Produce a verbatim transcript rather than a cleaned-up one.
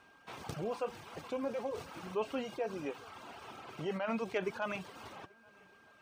वो सब एक्चुअल में देखो दोस्तों, ये क्या चीज़ है, ये मैंने तो क्या दिखा नहीं,